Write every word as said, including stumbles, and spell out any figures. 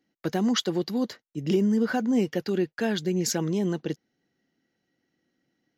Потому что вот-вот и длинные выходные, которые каждый, несомненно, пред...